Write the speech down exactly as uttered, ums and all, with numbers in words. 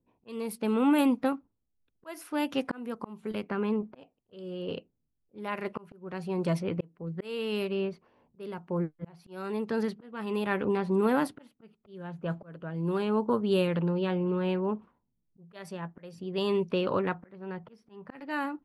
En este momento, pues fue que cambió completamente eh, la reconfiguración ya sea de poderes, de la población, entonces pues va a generar unas nuevas perspectivas de acuerdo al nuevo gobierno y al nuevo, ya sea presidente o la persona que esté encargada.